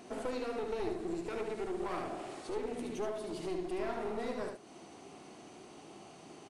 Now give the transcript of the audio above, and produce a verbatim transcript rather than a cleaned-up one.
Feet underneath, because he's going to give it away. So even if he drops his head down in there,